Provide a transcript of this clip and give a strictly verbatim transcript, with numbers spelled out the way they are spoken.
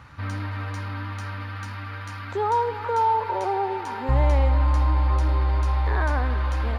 Don't go away.